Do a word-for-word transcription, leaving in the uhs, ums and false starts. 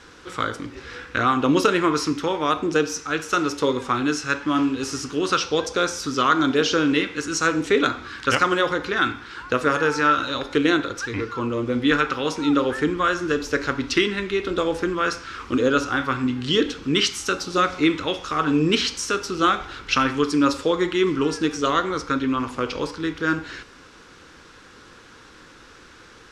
pfeifen. Ja, und da muss er nicht mal bis zum Tor warten. Selbst als dann das Tor gefallen ist, hat man, ist es ein großer Sportsgeist zu sagen an der Stelle, nee, es ist halt ein Fehler. Das ja. kann man ja auch erklären. Dafür hat er es ja auch gelernt als Regelkunde. Und wenn wir halt draußen ihn darauf hinweisen, selbst der Kapitän hingeht und darauf hinweist und er das einfach negiert und nichts dazu sagt, eben auch gerade nichts dazu sagt, wahrscheinlich wurde ihm das vorgegeben, bloß nichts sagen, das könnte ihm noch falsch ausgelegt werden.